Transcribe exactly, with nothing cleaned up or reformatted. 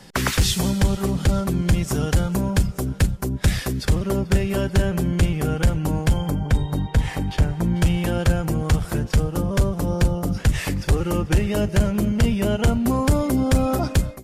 چشمامو رو هم میذارم و تو رو به یادم میارم و کم میارم آخه تو رو تو رو به یادم میارم و